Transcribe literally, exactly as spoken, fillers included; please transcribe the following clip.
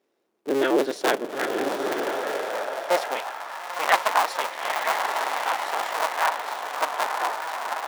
Then that was a cyber crime. This week, we have the last week.